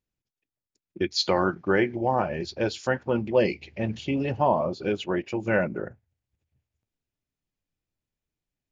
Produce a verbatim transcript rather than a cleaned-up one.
It starred Greg Wise as Franklin Blake and Keely Hawes as Rachel Verinder.